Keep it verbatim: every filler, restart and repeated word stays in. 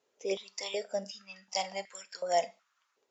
Territorio continental de Portugal.